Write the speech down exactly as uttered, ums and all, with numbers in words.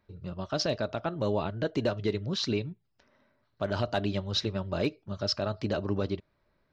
Ya, maka saya katakan bahwa Anda tidak menjadi Muslim, padahal tadinya Muslim yang baik, maka sekarang tidak berubah jadi